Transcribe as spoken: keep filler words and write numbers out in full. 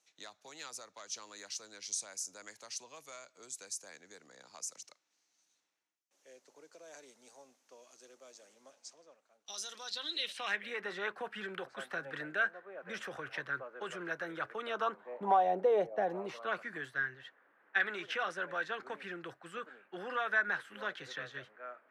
Yaponiya Azərbaycanla yaşlı enerji sahəsində əməkdaşlığa və öz dəstəyini verməyə hazırdır. Azərbaycanın ev sahibliyi edəcəyi COP iyirmi doqquz tədbirində bir çox ölkədən, o cümlədən Yaponiyadan nümayəndə heyətlərinin iştirakı gözlənilir. Əminik ki, Azərbaycan COP iyirmi doqquzu uğurla və məhsuldar keçirəcək.